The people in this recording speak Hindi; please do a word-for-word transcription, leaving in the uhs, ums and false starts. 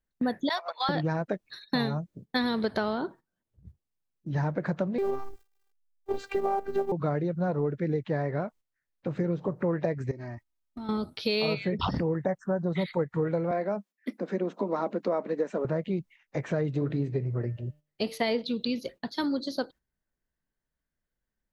मतलब और और यहाँ तक, हाँ। हाँ, हाँ हाँ, बताओ आप। यहाँ पे खत्म नहीं हुआ। उसके बाद जब वो गाड़ी अपना रोड पे लेके आएगा, तो फिर उसको टोल टैक्स देना है। ओके। और फिर टोल टैक्स के बाद जब उसमें पेट्रोल डलवाएगा, तो फिर उसको वहां पे तो आपने जैसा बताया कि एक्साइज ड्यूटीज देनी पड़ेगी। एक्साइज ड्यूटीज, अच्छा मुझे सब